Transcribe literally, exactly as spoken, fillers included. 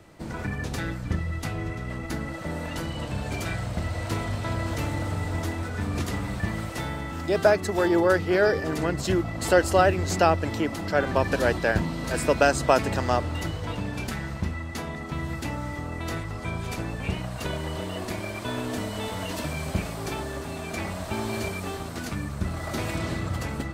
Get back to where you were here, and once you start sliding, stop and keep try to bump it right there. That's the best spot to come up.